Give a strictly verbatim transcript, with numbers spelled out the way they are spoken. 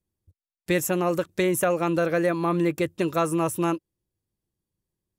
Персоналдык пенсия алгандарга эле мамлекеттин казынасынан